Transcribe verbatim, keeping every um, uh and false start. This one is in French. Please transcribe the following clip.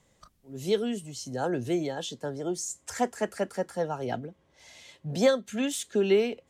Le virus du sida, le V I H, est un virus très très très très très variable, bien plus que les